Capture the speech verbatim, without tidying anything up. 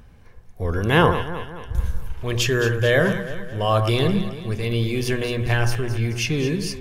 Order now. Once you're there, log in with any username password you choose.